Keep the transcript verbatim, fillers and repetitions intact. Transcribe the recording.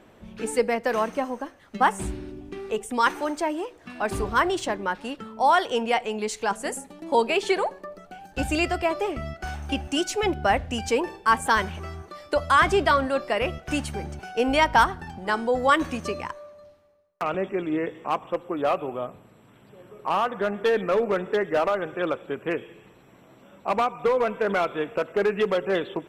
इससे बेहतर और क्या होगा? बस एक स्मार्टफोन चाहिए और सुहानी शर्मा की ऑल इंडिया इंग्लिश क्लासेस हो गई शुरू। इसीलिए तो कहते हैं कि टीचमेंट पर टीचिंग आसान है। तो आज ही डाउनलोड करें टीचमेंट, इंडिया का नंबर वन टीचिंग ऐप। आने के लिए आप सबको याद होगा आठ घंटे, नौ घंटे, ग्यारह घंटे लगते थे। अब आप दो घंटे में आते हैं। तटकरे जी बैठे